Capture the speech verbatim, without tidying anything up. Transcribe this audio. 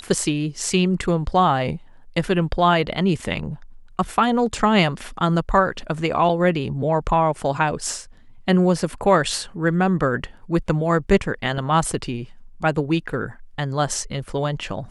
prophecy seemed to imply, if it implied anything, a final triumph on the part of the already more powerful house, and was of course remembered with the more bitter animosity by the weaker and less influential.